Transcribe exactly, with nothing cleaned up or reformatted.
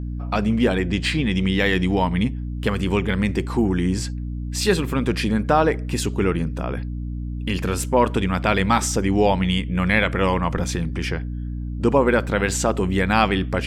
ad inviare decine di migliaia di uomini, chiamati volgarmente coolies, sia sul fronte occidentale che su quello orientale. Il trasporto di una tale massa di uomini non era però un'opera semplice. Dopo aver attraversato via nave il Pacifico